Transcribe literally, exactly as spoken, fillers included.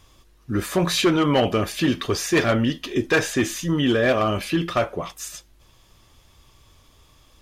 Le fonctionnement d'un filtre céramique est assez similaire à un filtre à quartz.